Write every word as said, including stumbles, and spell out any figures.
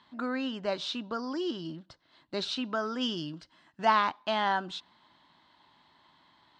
agreed that she believed that she believed that um